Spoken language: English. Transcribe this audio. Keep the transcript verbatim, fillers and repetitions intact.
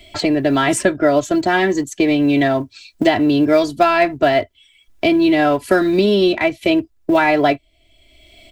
watching the demise of girls. Sometimes it's giving, you know, that Mean Girls vibe. But, and, you know, for me, I think why I like